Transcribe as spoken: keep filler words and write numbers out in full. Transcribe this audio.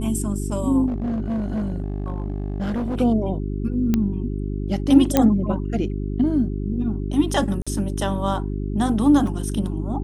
ね、そうそう。うんうんうんそう。なるほで、ど。うん。やってえみみたいものばっちゃんの、かり。うん。うん、えみちゃんの娘ちゃんは、なん、どんなのが好きなの？